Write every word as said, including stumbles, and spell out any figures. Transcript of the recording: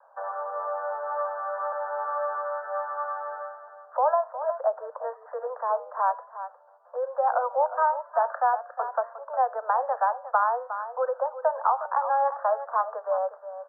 Vorläufiges Ergebnis für den Kreistag. Neben der Europa-, Stadtrat- und verschiedener Gemeinderatwahlen wurde gestern auch ein neuer Kreistag gewählt.